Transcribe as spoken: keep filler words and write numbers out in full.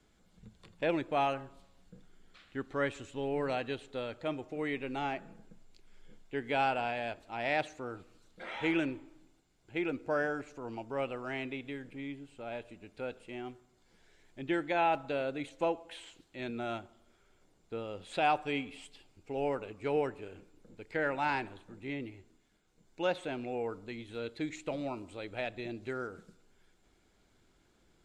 Heavenly Father, dear precious Lord, I just uh, come before you tonight. Dear God, I uh, I ask for healing healing prayers for my brother Randy, dear Jesus. I ask you to touch him. And dear God, uh, these folks in uh, the southeast, Florida, Georgia, the Carolinas, Virginia, bless them, Lord, these uh, two storms they've had to endure.